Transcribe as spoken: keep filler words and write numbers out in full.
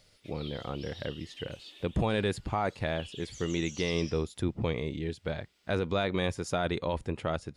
when they're under heavy stress. The point of this podcast is for me to gain those two point eight years back. As a black man, society often tries to